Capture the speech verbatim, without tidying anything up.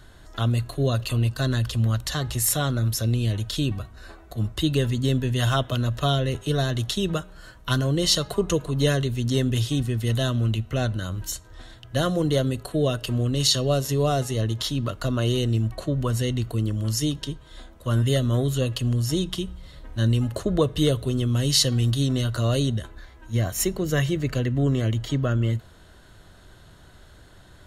amekuwa akionekana akimwataki sana msanii Alikiba, kumpiga vijembe vya hapa na pale, ila Alikiba anaonesha kuto kujali vijembe hivi vya Diamond Platnumz. Diamond amekuwa akimuonesha wazi wazi Alikiba kama yeye ni mkubwa zaidi kwenye muziki, kuanzia mauzo ya kimuziki, na ni mkubwa pia kwenye maisha mengine ya kawaida. Ya siku za hivi karibuni Alikiba ame